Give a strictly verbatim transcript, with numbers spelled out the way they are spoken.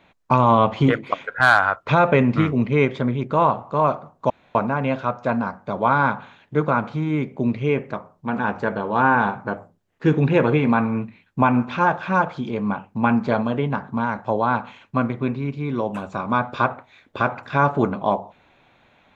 อ่าพี่เอ็มสองจุดห้าครับถ้าเป็นอืมที่กรุงเทพใช่ไหมพี่ก็ก็ก่อนหน้านี้ครับจะหนักแต่ว่าด้วยความที่กรุงเทพกับมันอาจจะแบบว่าแบบคือกรุงเทพอะพี่มันมันค่าค่า พี เอ็ม อะมันจะไม่ได้หนักมากเพราะว่ามันเป็นพื้นที่ที่ลมอะสามารถพัดพัดค่าฝุ่นออก